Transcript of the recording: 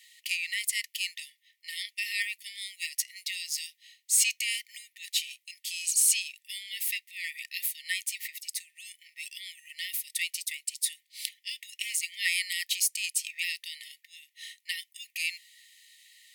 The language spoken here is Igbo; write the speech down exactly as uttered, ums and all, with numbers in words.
nke United Kingdom na mpaghara Commonwealth ndị ọzọ site n'ụbọchị nke isii ọnwa Febụwarị afọ nineteen fifty-two ruo mgbe ọ nwụrụ n'afọ twenty twenty-two. Ọ bụ eze nwanyị na-achị steeti iri atọ na abụọ na oge